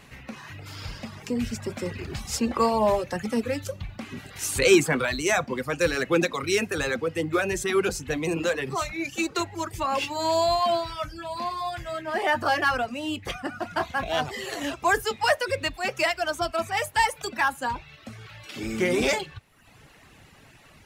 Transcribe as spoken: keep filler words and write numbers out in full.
¿Qué dijiste? ¿Cinco tarjetas de crédito? Seis, en realidad, porque falta la de la cuenta corriente, la de la cuenta en yuanes, euros y también en dólares. Ay, hijito, por favor. No, no, no, era toda una bromita. Por supuesto que te puedes quedar con nosotros. Esta es tu casa. ¿Qué? ¿Qué?